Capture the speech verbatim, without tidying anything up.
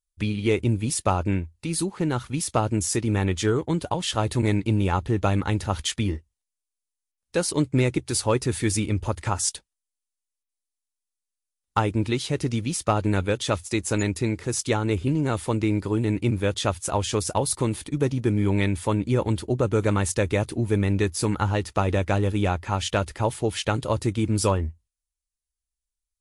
Immobilie in Wiesbaden, die Suche nach Wiesbadens City Manager und Ausschreitungen in Neapel beim Eintracht-Spiel. Das und mehr gibt es heute für Sie im Podcast. Eigentlich hätte die Wiesbadener Wirtschaftsdezernentin Christiane Hinninger von den Grünen im Wirtschaftsausschuss Auskunft über die Bemühungen von ihr und Oberbürgermeister Gerd-Uwe Mende zum Erhalt beider Galeria Karstadt Kaufhof-Standorte geben sollen.